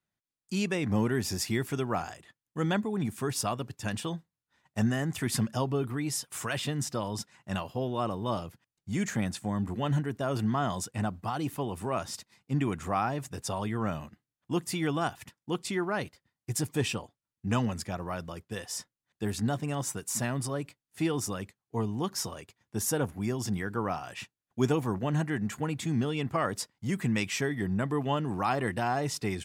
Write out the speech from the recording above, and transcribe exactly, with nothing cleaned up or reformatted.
eBay Motors is here for the ride. Remember when you first saw the potential? And then through some elbow grease, fresh installs, and a whole lot of love, you transformed one hundred thousand miles and a body full of rust into a drive that's all your own. Look to your left. Look to your right. It's official. No one's got a ride like this. There's nothing else that sounds like, feels like, or looks like the set of wheels in your garage. With over one hundred twenty-two million parts, you can make sure your number one ride or die stays